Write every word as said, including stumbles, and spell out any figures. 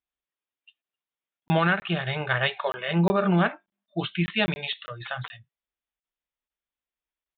Monarkiaren garaiko lehen gobernuan justizia ministro izan zen.